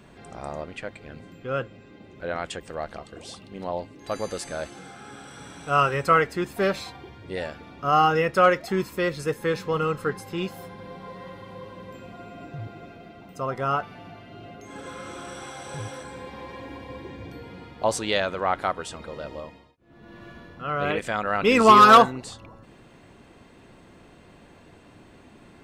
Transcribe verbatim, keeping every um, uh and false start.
Uh, let me check again. Good. I did not check the rock hoppers. Meanwhile, talk about this guy. Uh, the Antarctic toothfish? Yeah. Uh, the Antarctic toothfish is a fish well known for its teeth. That's all I got. Also, yeah, the rock hoppers don't go that low. All right. They get found around Meanwhile, New Zealand.